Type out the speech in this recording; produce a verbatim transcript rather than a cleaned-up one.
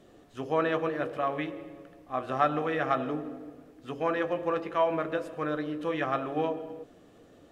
زخونه يكون إرتراوي أبزهالو يهالو زخونه يكون بوليتيكاو مرجس كون رئيتو يهالو